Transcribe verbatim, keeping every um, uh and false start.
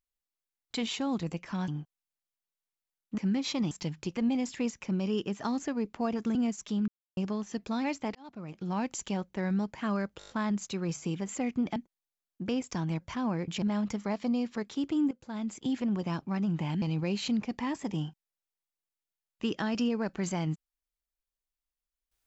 to shoulder the cost. The commissionist of the Ministry's committee is also reportedly a scheme to enable suppliers that operate large-scale thermal power plants to receive a certain amount, based on their power amount of revenue for keeping the plants even without running them in generation capacity. The idea represents